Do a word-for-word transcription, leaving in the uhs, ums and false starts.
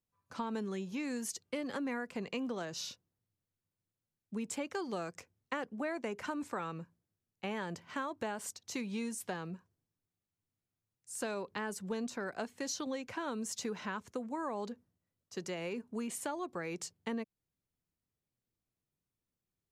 commonly used in American English. We take a look at where they come from and how best to use them. So, as winter officially comes to half the world, today we celebrate an